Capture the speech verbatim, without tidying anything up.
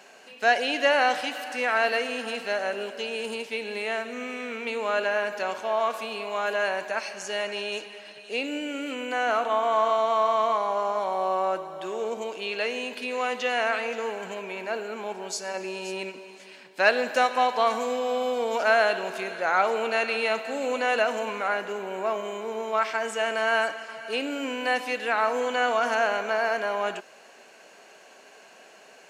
فإذا خفت عليه فألقيه في اليم ولا تخافي ولا تحزني إنا رادوه إليك وجاعلوه من المرسلين فالتقطه آل فرعون ليكون لهم عدوا وحزنا إن فرعون وهامان وجنودهما